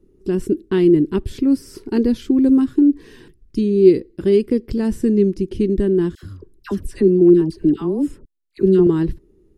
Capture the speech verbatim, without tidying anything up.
lassen einen Abschluss an der Schule machen. Die Regelklasse nimmt die Kinder nach achtzehn Monaten auf. Im Normalfall